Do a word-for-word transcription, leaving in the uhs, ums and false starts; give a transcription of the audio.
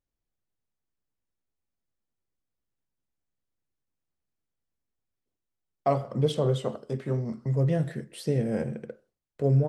Alors, bien sûr, bien sûr. Et puis, on, on voit bien que, tu sais, euh, pour moi,